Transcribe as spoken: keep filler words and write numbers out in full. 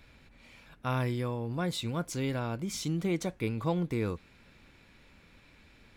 哎哟，莫想啊济啦！你身体才健康着。